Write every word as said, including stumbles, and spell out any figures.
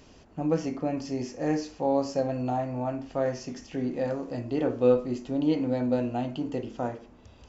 Number sequence IS S four seven nine one five six three L and Date of birth IS twenty eight November nineteen thirty five